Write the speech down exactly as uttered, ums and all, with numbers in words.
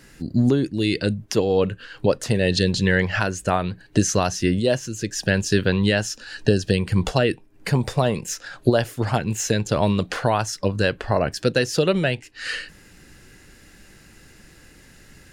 absolutely adored what Teenage Engineering has done this last year. Yes, it's expensive, and yes, there's been complaint complaints left, right, and center on the price of their products, but they sort of make